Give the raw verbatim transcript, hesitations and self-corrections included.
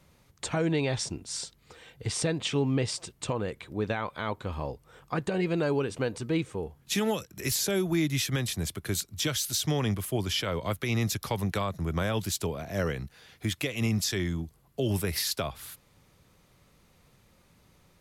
Toning essence. Essential mist tonic without alcohol. I don't even know what it's meant to be for. Do you know what? It's so weird you should mention this, because just this morning before the show, I've been into Covent Garden with my eldest daughter, Erin, who's getting into all this stuff.